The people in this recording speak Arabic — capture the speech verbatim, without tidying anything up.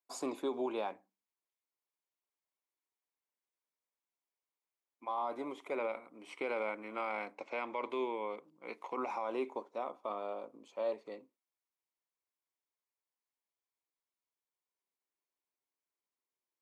حاسس ان في قبول يعني. ما دي مشكلة بقى، مشكلة بقى ان انا انت فاهم برضو، كله حواليك وبتاع، فمش عارف يعني.